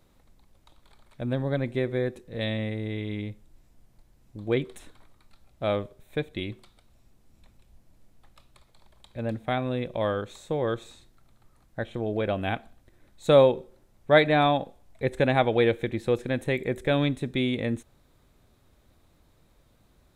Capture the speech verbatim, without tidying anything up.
And then we're going to give it a weight of fifty. And then finally our source, actually we'll wait on that. So right now it's going to have a weight of fifty. So it's going to take, it's going to be in